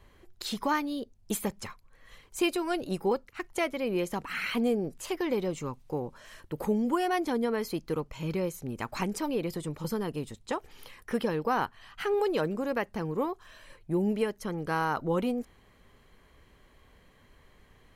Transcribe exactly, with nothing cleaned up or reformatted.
기관이 있었죠. 세종은 이곳 학자들을 위해서 많은 책을 내려주었고 또 공부에만 전념할 수 있도록 배려했습니다. 관청의 일에서 좀 벗어나게 해줬죠. 그 결과 학문 연구를 바탕으로 용비어천과 월인